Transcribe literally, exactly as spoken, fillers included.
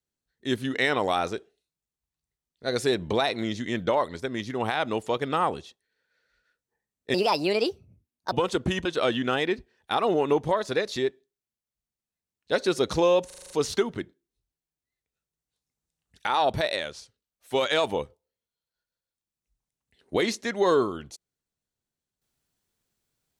if you analyze it. Like I said, black means you in darkness. That means you don't have no fucking knowledge. And you got unity? A bunch of people are united. I don't want no parts of that shit. That's just a club for stupid. I'll pass forever. Wasted words.